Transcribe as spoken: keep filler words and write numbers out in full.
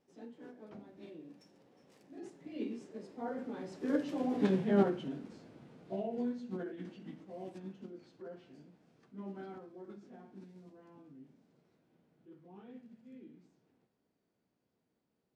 Center of my being. This peace is part of my spiritual inheritance, always ready to be called into expression, no matter what is happening around me. Divine peace